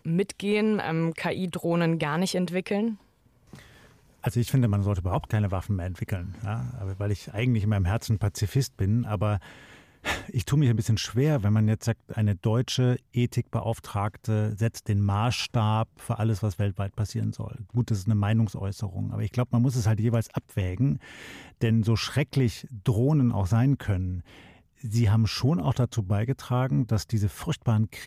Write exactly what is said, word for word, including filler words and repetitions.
mitgehen, ähm, K I-Drohnen gar nicht entwickeln? Also ich finde, man sollte überhaupt keine Waffen mehr entwickeln, ja? Aber weil ich eigentlich in meinem Herzen Pazifist bin, aber ich tue mich ein bisschen schwer, wenn man jetzt sagt, eine deutsche Ethikbeauftragte setzt den Maßstab für alles, was weltweit passieren soll. Gut, das ist eine Meinungsäußerung, aber ich glaube, man muss es halt jeweils abwägen, denn so schrecklich Drohnen auch sein können, sie haben schon auch dazu beigetragen, dass diese furchtbaren